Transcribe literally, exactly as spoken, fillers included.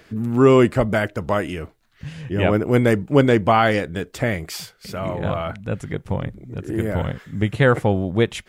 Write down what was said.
really come back to bite you. You know, yep. when when they when they buy it and it tanks. So yeah, uh, that's a good point. That's a good yeah. point. Be careful which